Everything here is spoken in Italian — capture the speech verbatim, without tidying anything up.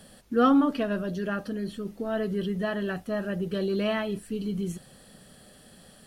L'uomo che aveva giurato nel suo cuore di ridare la terra di Galilea ai figli di Israele.